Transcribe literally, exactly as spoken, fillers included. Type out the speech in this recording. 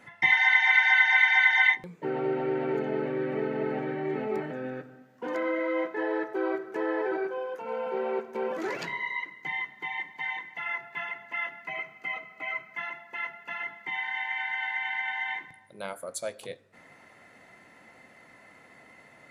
And now if I take it